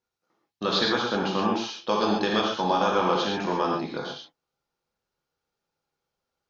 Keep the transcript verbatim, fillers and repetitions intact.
Les seves cançons toquen temes com ara relacions romàntiques.